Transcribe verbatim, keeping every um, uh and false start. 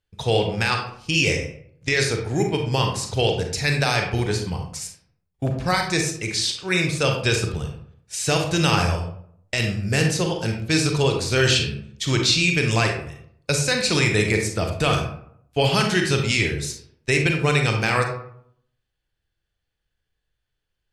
called Mount Hiei. There's a group of monks called the Tendai Buddhist monks who practice extreme self-discipline, self-denial, and mental and physical exertion to achieve enlightenment. Essentially, they get stuff done. For hundreds of years, they've been running a marathon.